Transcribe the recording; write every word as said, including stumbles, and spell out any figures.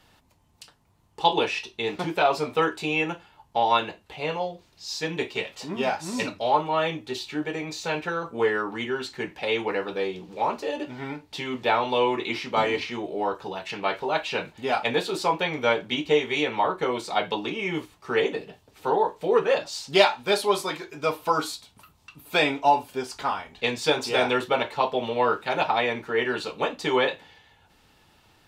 Published in two thousand thirteen on Panel Syndicate. Yes. An online distributing center where readers could pay whatever they wanted mm-hmm. to download issue by issue or collection by collection. Yeah. And this was something that B K V and Marcos, I believe, created for for this. Yeah, this was like the first thing of this kind. And since yeah. then, there's been a couple more kind of high-end creators that went to it.